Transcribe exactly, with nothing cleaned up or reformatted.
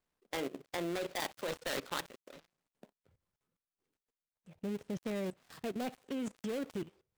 and, and make that choice very consciously. Thanks, Miz Sherry. All right, next is Jyoti.